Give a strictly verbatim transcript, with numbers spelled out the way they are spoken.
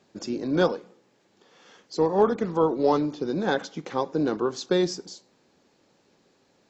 in milli. So in order to convert one to the next, you count the number of spaces.